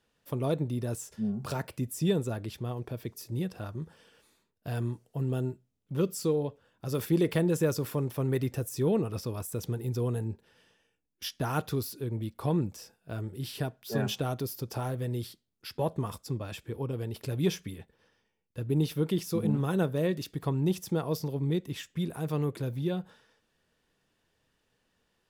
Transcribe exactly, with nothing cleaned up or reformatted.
von Leuten, die das mhm. praktizieren, sage ich mal, und perfektioniert haben. Ähm, und man wird so, also viele kennen das ja so von, von Meditation oder sowas, dass man in so einen Status irgendwie kommt. Ähm, ich habe so ja. einen Status total, wenn ich Sport mache zum Beispiel oder wenn ich Klavier spiele. Da bin ich wirklich so mhm. in meiner Welt, ich bekomme nichts mehr außenrum mit, ich spiele einfach nur Klavier.